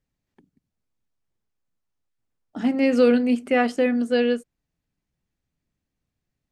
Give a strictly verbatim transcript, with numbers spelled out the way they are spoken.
Hani zorunlu ihtiyaçlarımız arasında